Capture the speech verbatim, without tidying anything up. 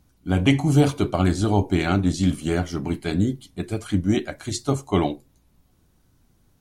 La découverte par les Européens des îles Vierges britanniques est attribuée à Christophe Colomb.